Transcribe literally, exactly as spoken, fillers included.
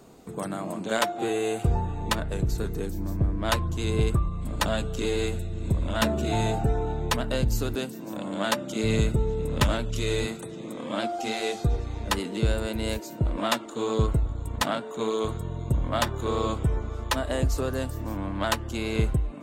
Kwana wangapi, ma exotic mama maki, maki, maki, ma exotic maki, maki, maki. Did you have any ex mako, mako, mako, ma exotic mama maki.